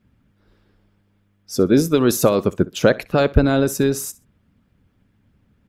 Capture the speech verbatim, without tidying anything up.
So this is the result of the track type analysis.